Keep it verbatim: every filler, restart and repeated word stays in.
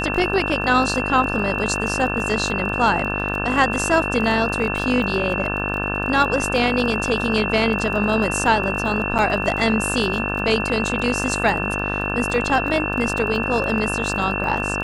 Mister Pickwick acknowledged the compliment which the supposition implied, but had the self-denial to repudiate it. Notwithstanding and taking advantage of a moment's silence on the part of the M C, begged to introduce his friends, Mister Tupman, Mister Winkle, and Mister Snodgrass.